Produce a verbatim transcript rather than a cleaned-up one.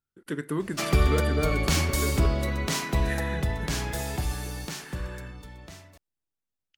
انت كنت ممكن تشوف الوقت ده وانت بتتكلم.